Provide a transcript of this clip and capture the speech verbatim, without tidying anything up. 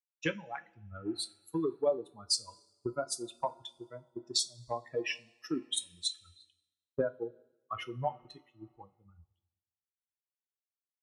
General acting knows, full as well as myself, the vessel is proper to prevent the disembarkation of troops on this coast. Therefore, I shall not particularly point them out.